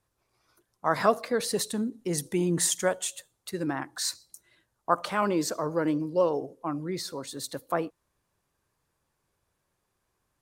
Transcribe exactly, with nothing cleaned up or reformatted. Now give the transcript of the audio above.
Our healthcare system is being stretched to the max. Our counties are running low on resources to fight